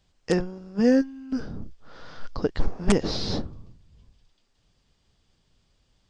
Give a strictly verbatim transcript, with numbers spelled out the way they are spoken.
and then click this.